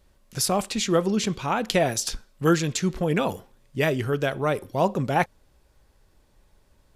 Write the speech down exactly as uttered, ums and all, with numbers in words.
The Soft Tissue Revolution podcast, version two point oh. Yeah, you heard that right. Welcome back.